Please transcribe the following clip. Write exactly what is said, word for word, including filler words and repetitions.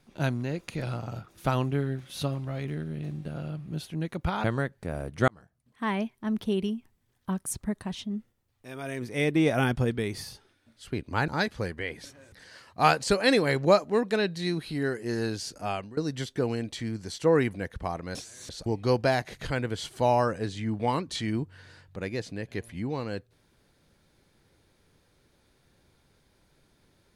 I'm Nick, uh, founder, songwriter, and uh, Mister Nicopod. Emmerich, uh, drummer. Hi, I'm Katie, aux percussion. And my name's Andy, and I play bass. Sweet, mine, I play bass. Uh, so anyway, what we're going to do here is um, really just go into the story of Nicopotamus. We'll go back kind of as far as you want to, but I guess, Nick, if you want to